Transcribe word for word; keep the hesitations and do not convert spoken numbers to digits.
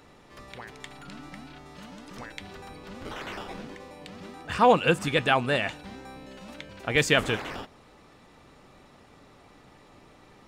How on earth do you get down there? I guess you have to...